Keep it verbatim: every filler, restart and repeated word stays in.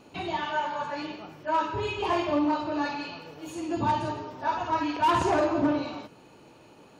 र प्रितिहाई बहुमतको लागि सिन्धुपाल्चोक दातापानी राशिहरूको पनि